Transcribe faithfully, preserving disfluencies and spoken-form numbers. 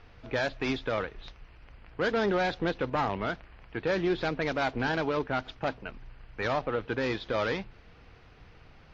guess these stories. We're going to ask Mister Balmer to tell you something about Nina Wilcox Putnam, the author of today's story,